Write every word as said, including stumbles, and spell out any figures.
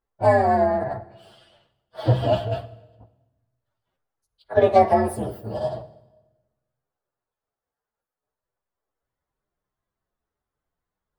ああ。これから楽しみですね。